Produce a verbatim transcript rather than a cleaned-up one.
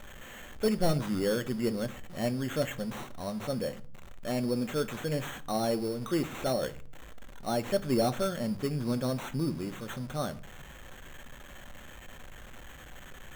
thirty pounds a year to begin with, and refreshments on Sunday. And when the church is finished, I will increase the salary. I accepted the offer, and things went on smoothly for some time.